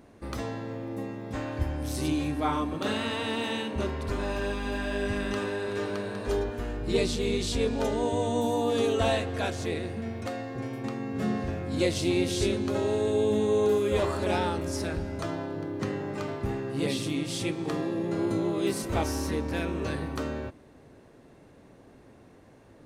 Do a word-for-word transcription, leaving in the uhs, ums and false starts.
Vzývám jméno tvé, Ježíši můj lékaři, Ježíši můj ochránce, Ježíši můj spasiteli.